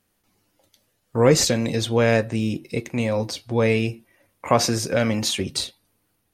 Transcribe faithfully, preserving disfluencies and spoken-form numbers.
Royston is where the Icknield Way crosses Ermine Street.